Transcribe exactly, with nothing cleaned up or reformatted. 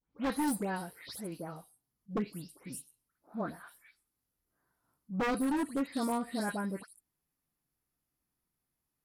تپو گشت پیدا به گیتی هنر. با درود به شما شنوندگان